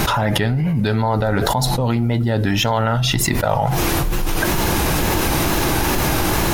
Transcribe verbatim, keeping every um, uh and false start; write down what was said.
Hagen demanda le transport immédiat de Jeanlin chez ses parents.